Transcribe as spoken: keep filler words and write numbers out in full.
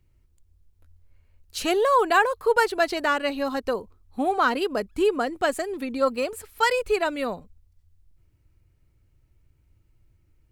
છેલ્લો ઉનાળો ખૂબ જ મજેદાર રહ્યો હતો. હું મારી બધી મનપસંદ વીડિયો ગેમ્સ ફરીથી રમ્યો.